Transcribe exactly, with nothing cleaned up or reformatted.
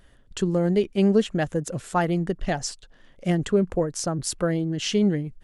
to learn the English methods of fighting the pest, and to import some spraying machinery